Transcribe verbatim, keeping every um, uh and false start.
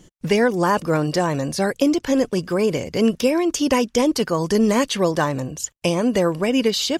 Their lab-grown diamonds are independently graded and guaranteed identical to natural diamonds, and they're ready to ship